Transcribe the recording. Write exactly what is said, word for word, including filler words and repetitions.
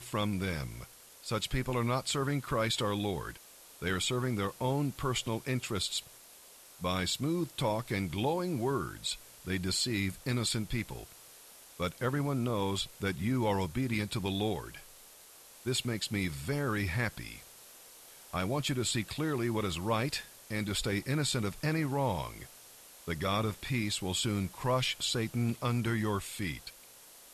from them. Such people are not serving Christ our Lord. They are serving their own personal interests. By smooth talk and glowing words, they deceive innocent people. But everyone knows that you are obedient to the Lord. This makes me very happy. I want you to see clearly what is right and to stay innocent of any wrong. The God of peace will soon crush Satan under your feet.